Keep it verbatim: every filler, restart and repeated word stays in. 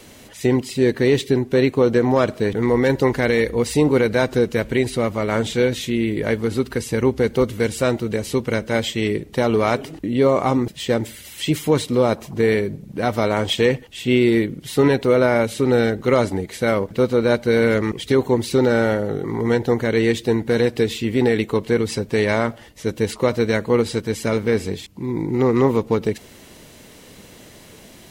Simți că ești în pericol de moarte în momentul în care o singură dată te-a prins o avalanșă și ai văzut că se rupe tot versantul deasupra ta și te-a luat. Eu am și am și fost luat de avalanșe și sunetul ăla sună groaznic sau totodată știu cum sună în momentul în care ești în perete și vine elicopterul să te ia, să te scoată de acolo, să te salveze. Nu, nu vă pot explica.